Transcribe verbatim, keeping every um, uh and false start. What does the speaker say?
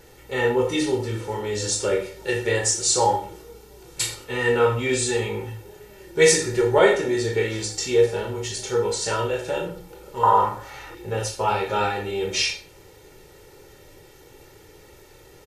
And what these will do for me is just like advance the song. And I'm using, basically to write the music I use T F M, which is Turbo Sound F M. Um, and that's by a guy named Sh